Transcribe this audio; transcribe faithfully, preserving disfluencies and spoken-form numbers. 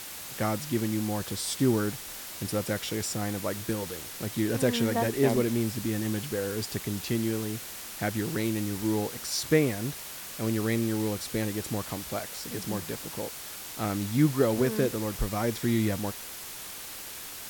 God's given you more to steward. And so that's actually a sign of like building. Like you, that's actually mm, like, that's that good. Is what it means to be an image bearer, is to continually have your reign and your rule expand. And when your reign and your rule expand, it gets more complex. It gets more difficult. Um, you grow with mm. it. The Lord provides for you. You have more